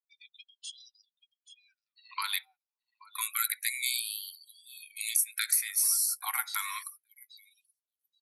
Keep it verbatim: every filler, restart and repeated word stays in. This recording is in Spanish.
Vale, como para que tenga mi sintaxis correcta, ¿no?